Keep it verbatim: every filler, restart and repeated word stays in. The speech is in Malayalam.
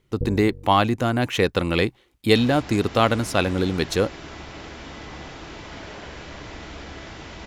ത്തിന്റെ പാലിതാന ക്ഷേത്രങ്ങളെ എല്ലാ തീർത്ഥാടന സ്ഥലങ്ങളിലും വെച്ച്